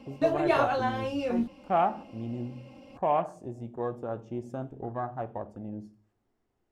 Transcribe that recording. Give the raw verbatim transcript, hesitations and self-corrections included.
เรื่องมันยาวอะไรคะ meaning cos is equal to adjacent over hypotenuse